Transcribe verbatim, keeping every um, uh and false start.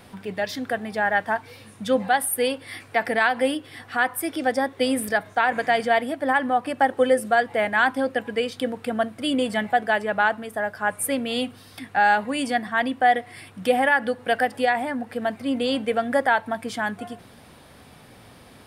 के दर्शन करने जा रहा था जो बस से टकरा गई। हादसे की वजह तेज़ रफ्तार बताई जा रही है। फिलहाल मौके पर पुलिस बल तैनात है। उत्तर प्रदेश के मुख्यमंत्री ने जनपद गाजियाबाद में सड़क हादसे में आ, हुई जनहानि पर गहरा दुख प्रकट किया है। मुख्यमंत्री ने दिवंगत आत्मा की शांति की